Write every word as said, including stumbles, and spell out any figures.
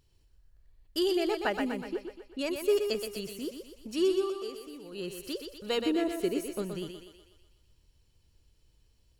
ఈ నెల పది నుంచి ఎన్సీఎస్టీసీ జియూఏసీఓఎస్టీ వెబినార్ సిరీస్ ఉంది.